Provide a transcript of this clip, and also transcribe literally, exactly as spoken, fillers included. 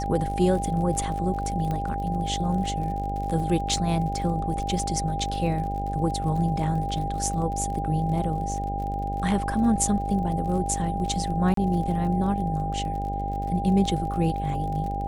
where the fields and woods have looked to me like our English longshore, the rich land tilled with just as much care, the woods rolling down the gentle slopes of the green meadows. I have come on something by the roadside which has reminded me that I am not in Longshore, an image of a great agony,